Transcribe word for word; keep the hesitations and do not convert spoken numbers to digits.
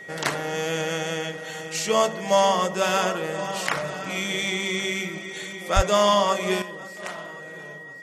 شد مادر شهید فدای